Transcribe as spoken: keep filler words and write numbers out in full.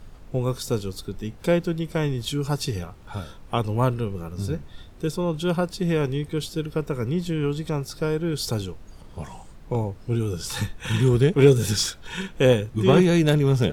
音楽スタジオを作って、いっかいとにかいにじゅうはちへや、はい、あの、ワンルームがあるんですね。うん、で、そのじゅうはちへや入居している方がにじゅうよじかん使えるスタジオ。あら。無料ですね。無料で無料です。ええ。奪い合いになりません。